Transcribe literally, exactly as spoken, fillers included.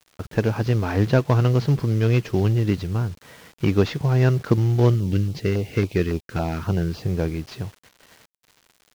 낙태를 하지 말자고 하는 것은 분명히 좋은 일이지만 이것이 과연 근본 문제의 해결일까 하는 생각이지요.